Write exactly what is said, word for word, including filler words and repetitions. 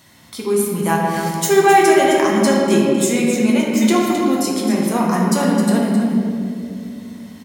지키고 있습니다. 출발 전에는 안전띠, 주행 중에는 규정 속도 지키면서 안전운전